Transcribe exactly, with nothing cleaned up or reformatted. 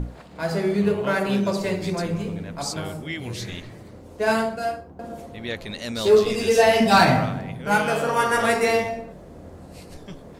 अशा विविध प्राणी पक्ष्यांची माहिती आपल्याला. त्यानंतर शेवटी दिलेला आहे गाय. तर आपल्या सर्वांना माहिती आहे